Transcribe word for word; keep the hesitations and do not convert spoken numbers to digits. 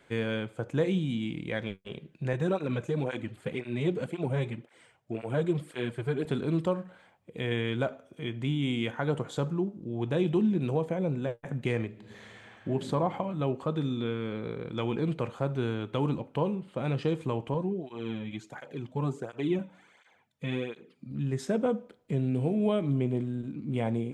آه، فتلاقي يعني نادرا لما تلاقي مهاجم، فإن يبقى في مهاجم ومهاجم في في فرقة الإنتر، آه، لا دي حاجة تحسب له، وده يدل إن هو فعلا لاعب جامد. وبصراحة لو خد ال- لو الإنتر خد دوري الأبطال، فأنا شايف لو طاروا آه، يستحق الكرة الذهبية، آه، لسبب ان هو من ال... يعني